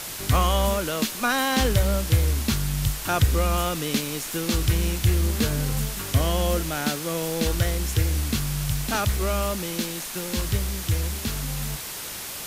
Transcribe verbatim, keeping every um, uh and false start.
All of my loving I promise to give you, girl. All my romancing I promise to give you.